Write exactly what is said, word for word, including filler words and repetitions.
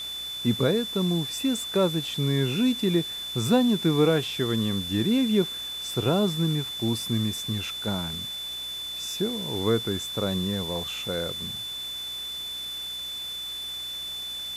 И поэтому все сказочные жители заняты выращиванием деревьев с разными вкусными снежками. Все в этой стране волшебно.